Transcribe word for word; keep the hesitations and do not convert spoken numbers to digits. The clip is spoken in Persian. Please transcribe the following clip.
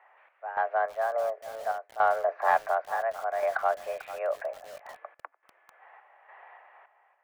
و از آنجا نیز این داستان به سرتاسر کره خاکی شیوع پیدا کرد.